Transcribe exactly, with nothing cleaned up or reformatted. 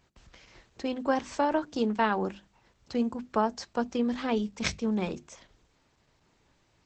Dwi'n gwerthfawrogi'n fawr. Dwi'n gwybod bod dim rhaid i chdi wneud.